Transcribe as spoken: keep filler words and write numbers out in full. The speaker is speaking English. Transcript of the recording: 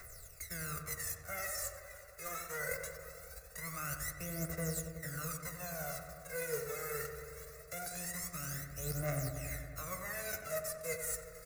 to express your hurt through my experiences and most of all through your word. In Jesus' name, amen. Alright, let's get started.